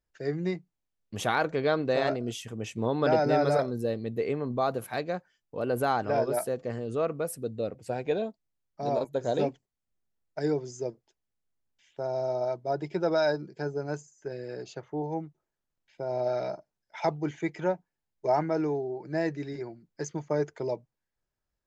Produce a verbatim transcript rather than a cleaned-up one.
فاهمني؟ مش عركة جامدة ف يعني، مش مش ما هما لا الاتنين لا مثلا لا من زي متضايقين من بعض في حاجة، ولا زعل، هو لا بس لا كان هزار بس بالضرب، صح كده؟ ده اللي اه قصدك عليه؟ بالظبط. ايوه بالظبط. فبعد كده بقى كذا ناس آه، شافوهم، فحبوا الفكرة، وعملوا نادي ليهم اسمه فايت كلاب.